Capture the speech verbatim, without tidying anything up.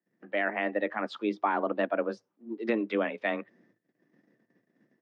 barehanded. It kind of squeezed by a little bit, but it was it didn't do anything.